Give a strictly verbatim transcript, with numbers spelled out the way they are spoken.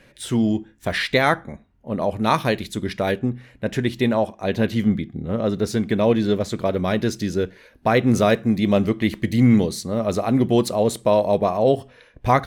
zu verstärken und auch nachhaltig zu gestalten, natürlich denen auch Alternativen bieten. Ne? Also das sind genau diese, was du gerade meintest, diese beiden Seiten, die man wirklich bedienen muss. Ne? Also Angebotsausbau, aber auch Park